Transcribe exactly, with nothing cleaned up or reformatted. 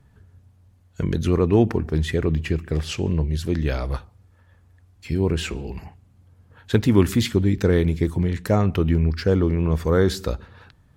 E mezz'ora dopo il pensiero di cerca il sonno mi svegliava. Che ore sono? Sentivo il fischio dei treni che, come il canto di un uccello in una foresta,